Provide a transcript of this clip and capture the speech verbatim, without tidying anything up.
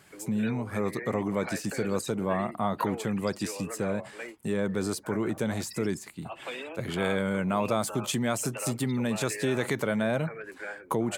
s ním rok dva tisíce dvacet dva a koučem dva tisíce je bezesporu i ten historický. Takže na otázku, čím já se cítím nejčastěji, tak je trenér. Kouč